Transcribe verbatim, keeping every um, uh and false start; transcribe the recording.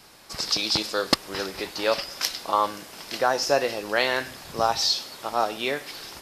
G G for a really good deal. Um, the guy said it had ran last uh, year.